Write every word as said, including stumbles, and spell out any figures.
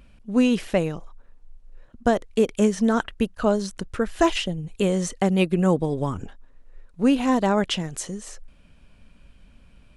We fail. But it is not because the profession is an ignoble one. We had our chances.